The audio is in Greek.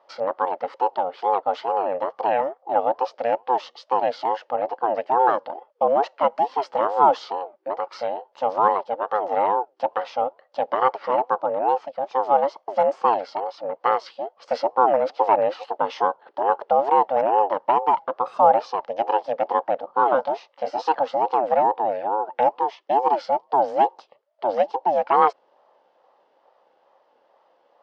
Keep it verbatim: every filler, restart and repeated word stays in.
Συναπολιτευτεί το χίλια εννιακόσια ενενήντα τρία λόγω της τρίτης στερησίως πολίτικων δικαιωμάτων. Όμως κατήχε στραβώσει μεταξύ Τσοβόλα και Παπανδρέου και Πασόκ και παρά τη χάρη που απονεμήθηκε ο Τσοβόλας δεν θέλησε να συμμετάσχει στις επόμενες κυβερνήσεις του Πασόκ. Τον Οκτώβριο του ενενήντα πέντε αποχώρησε από την Κεντρική Επιτροπή του κόμματος και στις είκοσι Δεκεμβρίου του ίδιου έτους ίδρυσε το ΔΙΚ, το ΔΙΚ πήγε καλά.